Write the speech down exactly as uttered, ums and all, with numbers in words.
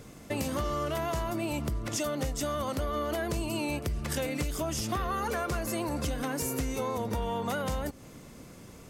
ریحانمی جان جانانمی خیلی خوشحالم از این که هستی و با من